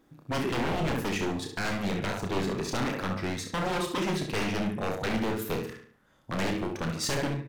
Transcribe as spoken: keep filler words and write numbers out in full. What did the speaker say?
with Iranian officials and the ambassadors of Islamic countries on the auspicious occasion of Eid al-Fitr on April twenty-second,